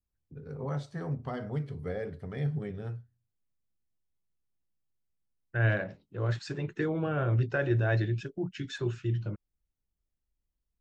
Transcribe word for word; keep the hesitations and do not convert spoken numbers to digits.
Eu acho que ter um pai muito velho também é ruim, né? É, eu acho que você tem que ter uma vitalidade ali pra você curtir com seu filho também.